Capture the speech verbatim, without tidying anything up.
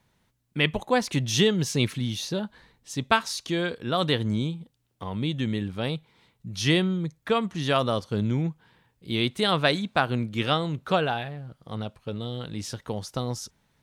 Mais pourquoi est-ce que Jim s'inflige ça? C'est parce que l'an dernier, en mai deux mille vingt, Jim, comme plusieurs d'entre nous, il a été envahi par une grande colère en apprenant les circonstances